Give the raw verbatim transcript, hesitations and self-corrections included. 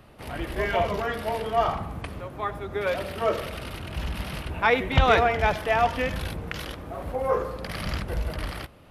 How do you feel? So far the rain's holding up. So far so good. That's good. How you feeling? Feeling nostalgic? Of course.